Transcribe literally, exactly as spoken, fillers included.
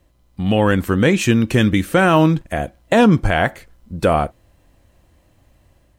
More information can be found at m pac dot